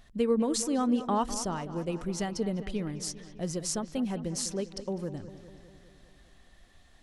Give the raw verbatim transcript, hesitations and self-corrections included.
They were mostly on the off side, where they presented an appearance as if something had been slaked over them.